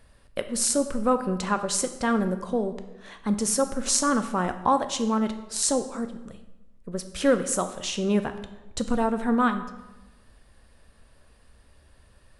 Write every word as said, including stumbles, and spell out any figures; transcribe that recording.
It was so provoking to have her sit down in the cold, and to so personify all that she wanted so ardently. It was purely selfish, she knew that, to put out of her mind.